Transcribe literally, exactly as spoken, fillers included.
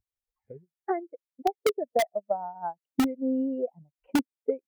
And this is a bit of a Q and A and acoustic